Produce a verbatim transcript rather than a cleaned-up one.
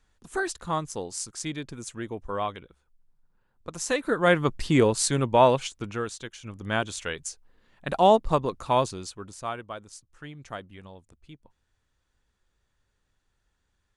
The first consuls succeeded to this regal prerogative, but the sacred right of appeal soon abolished the jurisdiction of the magistrates, and all public causes were decided by the supreme tribunal of the people.